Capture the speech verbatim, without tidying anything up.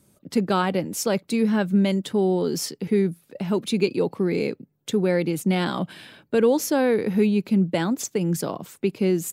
to guidance? Like, do you have mentors who've helped you get your career to where it is now, but also who you can bounce things off? Because